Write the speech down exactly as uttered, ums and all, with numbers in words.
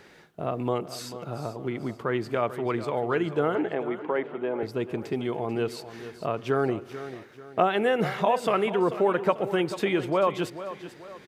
uh, months. Uh, we, we praise God for what He's already done, and we pray for them as they continue on this uh, journey. Uh, and then also I need to report a couple things to you as well. Just